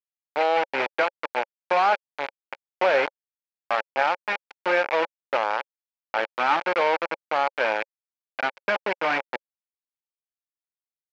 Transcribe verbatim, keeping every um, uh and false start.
For the adjustable slot and plate are casting split over star. I rounded over the top edge, and I'm simply going to